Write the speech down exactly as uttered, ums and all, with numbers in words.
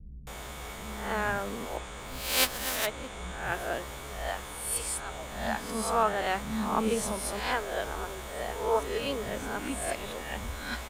svagare om det är sånt som händer när man inte återvinner sina pizzor.